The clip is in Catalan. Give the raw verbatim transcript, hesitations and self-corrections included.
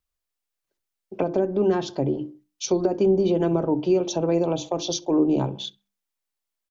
Retrat d'un àscari, soldat indígena marroquí al servei de les forces colonials.